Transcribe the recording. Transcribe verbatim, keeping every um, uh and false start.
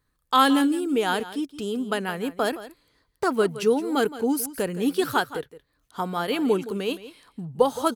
عالمی معیار کی ٹیم بنانے پر توجہ مرکوز کرنے کی خاطر ہمارے ملک میں بہت